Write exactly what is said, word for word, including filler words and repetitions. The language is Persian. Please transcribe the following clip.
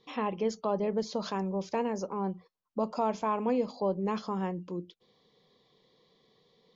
هرگز قادر به سخن گفتن از آن با کارفرمای خود نخواهند بود.